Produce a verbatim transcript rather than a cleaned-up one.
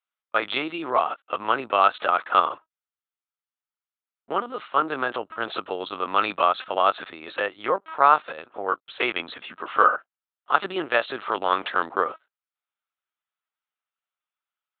by J D Roth of Money Boss dot com. One of the fundamental principles of the Money Boss philosophy is that your profit, or savings if you prefer, ought to be invested for long-term growth.